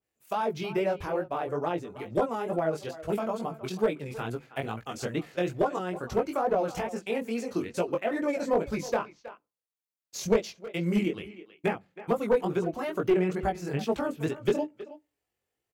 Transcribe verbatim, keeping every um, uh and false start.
five G data powered by Verizon. You get one line of wireless, just twenty-five dollars a month, which is great in these times of economic uncertainty. That is one line for twenty-five dollars, taxes and fees included. So whatever you're doing at this moment, please stop. Switch immediately. Now, monthly rate on the Visible plan for data management practices and additional terms, visit Visible